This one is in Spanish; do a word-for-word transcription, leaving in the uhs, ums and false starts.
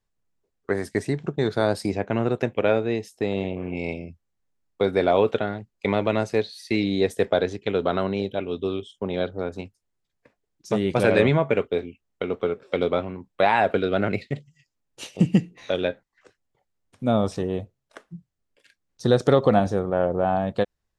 Pues es que sí, porque, o sea, si sacan otra temporada de este, pues de la otra, ¿qué más van a hacer si este parece que los van a unir a los dos universos así? Va Sí, va a ser del claro. mismo, pero pues, pues, lo- pues, pues los van, a un- ah, pues los van a unir. Hablar. No, sí. Sí la espero con ansias, la verdad.